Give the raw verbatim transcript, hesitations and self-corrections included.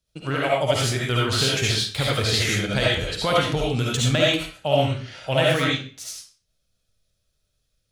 obviously the researchers cover this issue in the paper. It's quite important that to make on on every